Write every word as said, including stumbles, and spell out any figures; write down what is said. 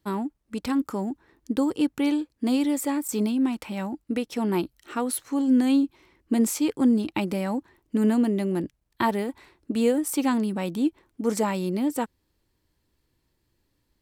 उनाव बिथांखौ द' एप्रिल नैरोजा जिनै मायथाइयाव बेखेवनाय हाउसफुल नै, मोनसे उननि आइदायाव नुनो मोनदोंमोन आरो बियो सिगांनि बायदि बुरजायैनो जाफुंसारदोंमोन।